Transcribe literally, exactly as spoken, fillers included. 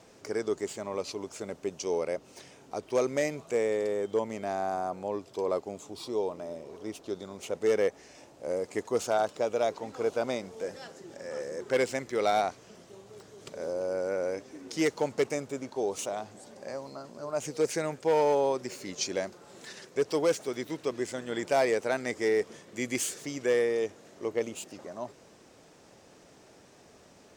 credo che siano la soluzione peggiore. Attualmente domina molto la confusione, il rischio di non sapere eh, che cosa accadrà concretamente. Eh, per esempio la, eh, chi è competente di cosa, è una, è una situazione un po' difficile. Detto questo, di tutto ha bisogno l'Italia, tranne che di, di sfide localistiche, no?